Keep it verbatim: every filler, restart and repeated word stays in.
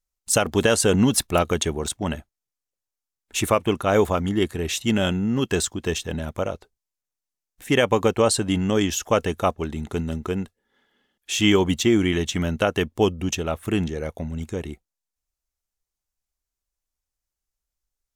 S-ar putea să nu-ți placă ce vor spune. Și faptul că ai o familie creștină nu te scutește neapărat. Firea păcătoasă din noi își scoate capul din când în când și obiceiurile cimentate pot duce la frângerea comunicării.